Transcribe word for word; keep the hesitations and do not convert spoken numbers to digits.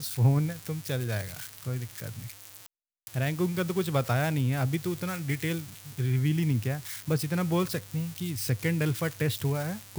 Phone है तुम चल जाएगा, कोई दिक्कत नहीं। रैंकिंग का तो कुछ बताया नहीं है अभी, तो उतना डिटेल रिवील ही नहीं किया, बस इतना बोल सकते हैं कि सेकेंड अल्फा टेस्ट हुआ है,